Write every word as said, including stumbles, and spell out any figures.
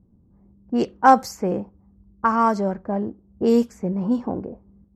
कि अब से आज और कल एक से नहीं होंगे।